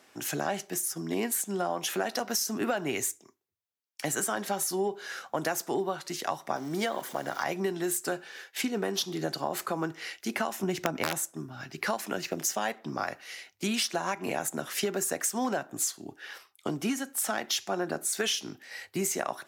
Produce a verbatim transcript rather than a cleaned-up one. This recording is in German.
Und vielleicht bis zum nächsten Launch, vielleicht auch bis zum übernächsten. Es ist einfach so, und das beobachte ich auch bei mir auf meiner eigenen Liste, viele Menschen, die da drauf kommen, die kaufen nicht beim ersten Mal, die kaufen auch nicht beim zweiten Mal. Die schlagen erst nach vier bis sechs Monaten zu. Und diese Zeitspanne dazwischen, die ist ja auch